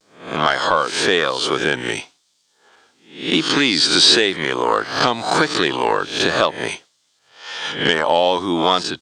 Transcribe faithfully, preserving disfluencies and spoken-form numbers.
My heart fails within me. Be pleased to save me, Lord. Come quickly, Lord, to help me. May all who want to